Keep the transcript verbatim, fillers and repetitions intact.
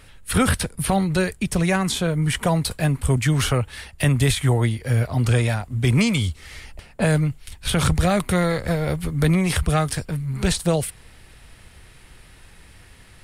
Vrucht van de Italiaanse muzikant en producer en discjockey uh, Andrea Benini. Um, ze gebruiken, uh, Benini gebruikt best wel